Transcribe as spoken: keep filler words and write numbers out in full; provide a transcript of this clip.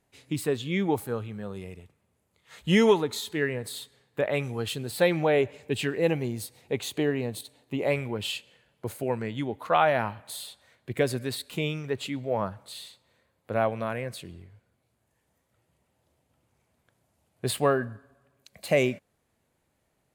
He says, you will feel humiliated. You will experience the anguish in the same way that your enemies experienced the anguish before me. You will cry out because of this king that you want, but I will not answer you. This word take